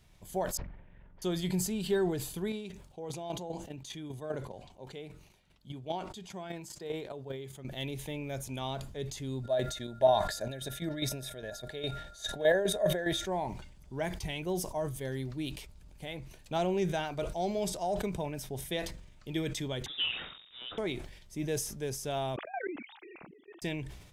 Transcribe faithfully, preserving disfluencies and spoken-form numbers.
forts. So as you can see here with three horizontal and two vertical, okay? You want to try and stay away from anything that's not a two by two box. And there's a few reasons for this, okay? Squares are very strong. Rectangles are very weak, okay? Not only that, but almost all components will fit into a two by two. Show you. See this, this uh, in